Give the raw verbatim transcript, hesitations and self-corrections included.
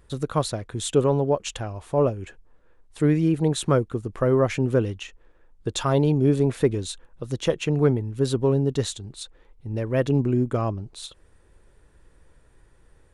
of the Cossack who stood on the watchtower followed, through the evening smoke of the pro-Russian village, the tiny moving figures of the Chechen women visible in the distance in their red and blue garments.